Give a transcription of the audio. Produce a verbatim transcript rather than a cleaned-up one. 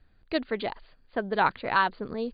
"Good for Jess," said the doctor absently.